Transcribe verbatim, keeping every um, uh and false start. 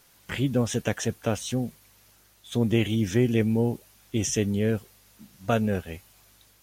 Pris dans cette acceptation sont dérivés les mots et seigneur Banneret.